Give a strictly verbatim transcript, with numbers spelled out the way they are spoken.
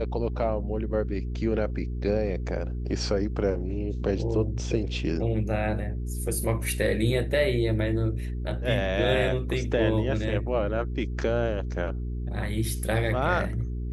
colocar molho barbecue na picanha, cara. Isso aí pra mim perde Pô, todo sentido. não dá, né? Se fosse uma costelinha até ia, mas no- na picanha É, não tem costelinha como, assim, é né? boa, na picanha, cara. Aí estraga a Mas carne.